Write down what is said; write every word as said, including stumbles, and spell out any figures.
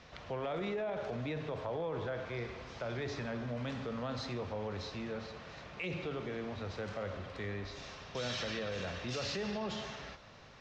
por la vida con viento a favor, ya que tal vez en algún momento no han sido favorecidas. Esto es lo que debemos hacer para que ustedes puedan salir adelante. Y lo hacemos